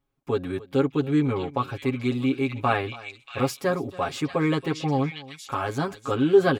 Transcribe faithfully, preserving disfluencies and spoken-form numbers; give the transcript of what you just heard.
पदव्युत्तर पदवी मेळोवपाखातीर गेल्ली एक बायल रस्त्यार उपाशीं पडल्या तें पळोवन काळजांत कल्ल जालें.